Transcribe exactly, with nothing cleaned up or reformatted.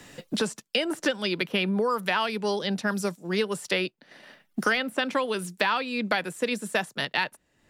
just instantly became more valuable in terms of real estate. Grand Central was valued by the city's assessment at